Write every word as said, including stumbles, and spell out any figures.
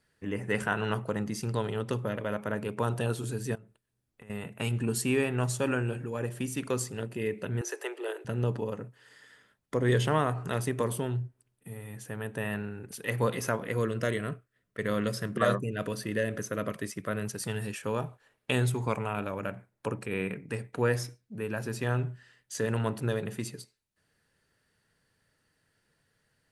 les dejan unos cuarenta y cinco minutos para, para, para que puedan tener su sesión. Eh, e inclusive no solo en los lugares físicos, sino que también se está implementando por, por videollamada, así por Zoom. Eh, se meten, es, vo- es, a- es voluntario, ¿no? Pero los empleados Claro. tienen la posibilidad de empezar a participar en sesiones de yoga en su jornada laboral, porque después de la sesión se ven un montón de beneficios.